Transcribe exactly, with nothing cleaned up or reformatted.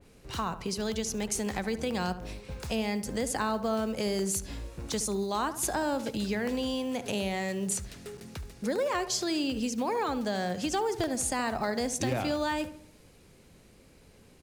pop. He's really just mixing everything up. And this album is just lots of yearning and really actually, he's more on the, he's always been a sad artist, yeah. I feel like.